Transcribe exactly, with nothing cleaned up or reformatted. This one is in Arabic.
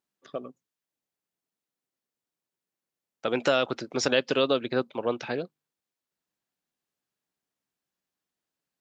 خلاص. طب انت كنت مثلا لعبت رياضه قبل كده، اتمرنت حاجه؟